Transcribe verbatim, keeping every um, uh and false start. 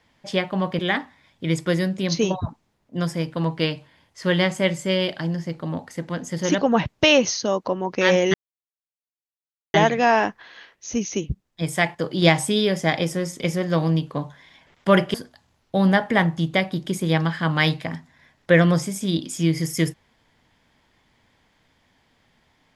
chía como que la, y después de un tiempo, Sí, no sé, como que suele hacerse, ay, no sé, como que se, pone- se sí, suele como espeso, como que poner. larga, sí, sí. Exacto, y así, o sea, eso es, eso es lo único. Porque es una plantita aquí que se llama Jamaica, pero no sé si, si, si, si